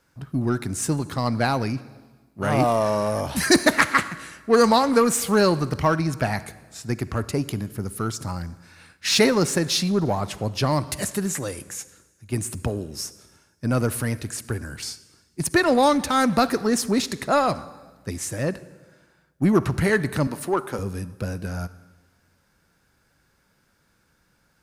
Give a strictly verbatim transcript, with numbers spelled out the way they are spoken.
who work in Silicon Valley, right? Uh. We're among those thrilled that the party is back so they could partake in it for the first time. Shayla said she would watch while John tested his legs against the bulls and other frantic sprinters. It's been a long time bucket list wish to come, they said. We were prepared to come before COVID, but uh,